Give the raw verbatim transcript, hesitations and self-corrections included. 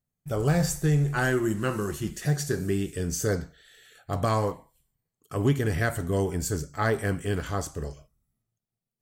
The last thing I remember, he texted me and said about a week and a half ago and says, I am in hospital.